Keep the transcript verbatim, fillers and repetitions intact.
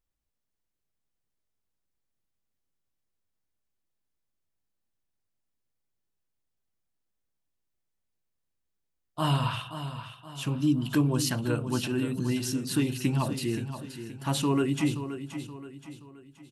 啊啊，兄弟，你跟我想的，我觉得有点类似，所以挺好接的。他说了一句：